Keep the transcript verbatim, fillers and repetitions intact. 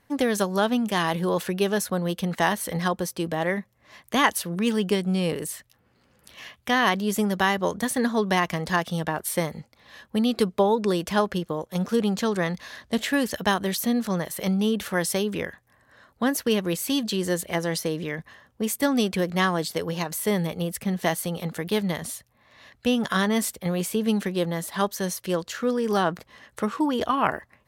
There is a loving God who will forgive us when we confess and help us do better. That's really good news. God, using the Bible, doesn't hold back on talking about sin. We need to boldly tell people, including children, the truth about their sinfulness and need for a Savior. Once we have received Jesus as our Savior, we still need to acknowledge that we have sin that needs confessing and forgiveness. Being honest and receiving forgiveness helps us feel truly loved for who we are